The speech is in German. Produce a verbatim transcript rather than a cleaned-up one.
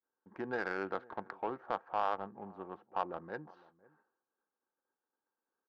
Generell das Kontrollverfahren unseres Parlaments.